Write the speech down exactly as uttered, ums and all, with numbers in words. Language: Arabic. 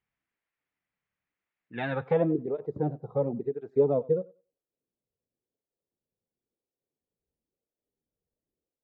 لا انا بتكلم من دلوقتي سنه التخرج بتدرس رياضه او كده.